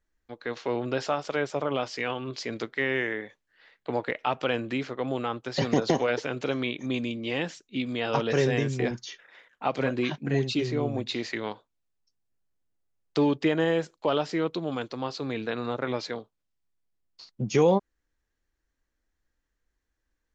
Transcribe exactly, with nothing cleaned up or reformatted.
Como que fue un desastre esa relación. Siento que como que aprendí, fue como un antes y un después entre mi, mi niñez y mi Aprendí adolescencia. mucho, Aprendí aprendí muchísimo, mucho. muchísimo. ¿Tú tienes, cuál ha sido tu momento más humilde en una relación? Yo